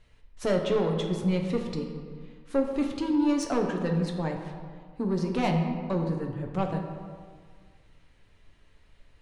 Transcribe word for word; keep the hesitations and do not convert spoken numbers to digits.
Sir George was near fifty, full fifteen years older than his wife, who was again older than her brother.